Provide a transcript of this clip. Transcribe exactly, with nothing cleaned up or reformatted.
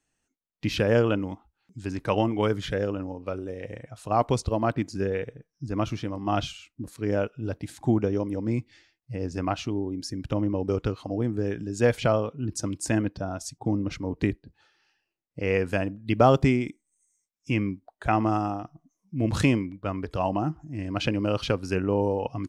תישאר לנו, וזיכרון גואב יישאר לנו, אבל uh, הפרעה פוסט-טראומטית זה, זה משהו שממש מפריע לתפקוד היומיומי, uh, זה משהו עם סימפטומים הרבה יותר חמורים, ולזה אפשר לצמצם את הסיכון משמעותית. Uh, ודיברתי עם כמה מומחים גם בטראומה, uh, מה שאני אומר עכשיו זה לא